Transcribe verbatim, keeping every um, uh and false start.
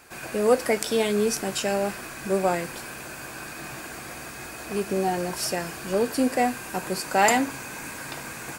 И вот какие они сначала бывают. Видно, наверное, вся желтенькая. Опускаем.